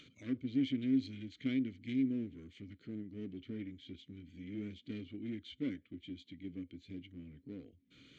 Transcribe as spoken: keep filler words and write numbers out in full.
Our position is that it's kind of game over for the current global trading system if the U S does what we expect, which is to give up its hegemonic role.